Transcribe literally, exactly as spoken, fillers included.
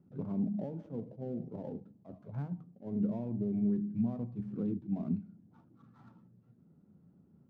Graham also co-wrote a track on the album with Marty Friedman.